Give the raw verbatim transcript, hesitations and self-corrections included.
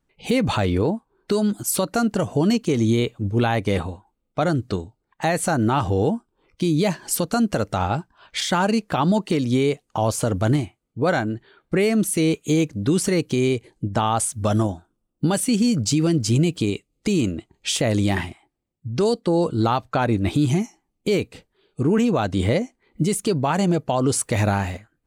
हे भाइयों, तुम स्वतंत्र होने के लिए बुलाए गए हो, परंतु ऐसा ना हो कि यह स्वतंत्रता शारीरिक कामों के लिए अवसर बने, वरन प्रेम से एक दूसरे के दास बनो। मसीही जीवन जीने के तीन शैलियां हैं। दो तो लाभकारी नहीं हैं, एक रूढ़िवादी है जिसके बारे में पौलुस कह रहा है,